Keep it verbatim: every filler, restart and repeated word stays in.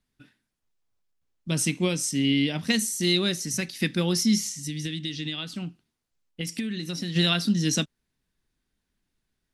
Bah, c'est quoi? C'est après, c'est ouais, c'est ça qui fait peur aussi, c'est vis-à-vis des générations. Est-ce que les anciennes générations disaient ça?